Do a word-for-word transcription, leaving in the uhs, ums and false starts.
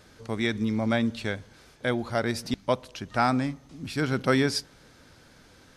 w odpowiednim momencie Eucharystii odczytany. Myślę, że to jest